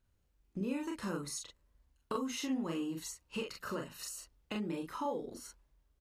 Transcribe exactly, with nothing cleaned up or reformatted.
Near the coast, ocean waves hit cliffs and make holes.